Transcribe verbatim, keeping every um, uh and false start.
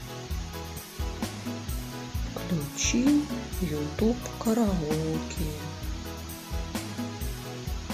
Включи ютуб караоке.